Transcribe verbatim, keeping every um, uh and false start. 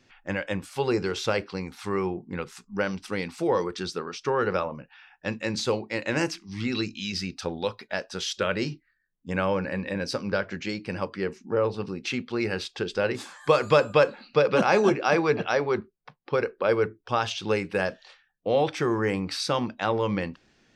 and and fully they're cycling through, you know, R E M three and four, which is the restorative element. And and so and, and that's really easy to look at, to study, you know, and, and and it's something Doctor G can help you relatively cheaply has to study. But but but but but I would I would I would put it, I would postulate that altering some element